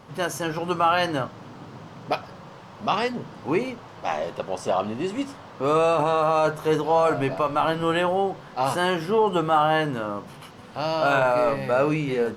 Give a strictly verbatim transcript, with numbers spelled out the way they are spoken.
Putain, c'est un jour de marraine. Bah, marraine? Oui. Bah, t'as pensé à ramener des huîtres? Ah, oh, très drôle, ah, mais bah. pas marraine au héros. Ah. C'est un jour de marraine. Ah, euh, okay. Bah oui. Euh,